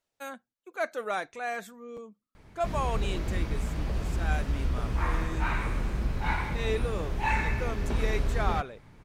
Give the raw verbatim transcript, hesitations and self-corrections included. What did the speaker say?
You got the right classroom. Come on in, take a seat beside me, my friend. Hey, look, here come T A Charlie.